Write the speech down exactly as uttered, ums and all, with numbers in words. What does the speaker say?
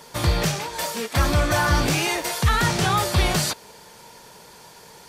You come around here.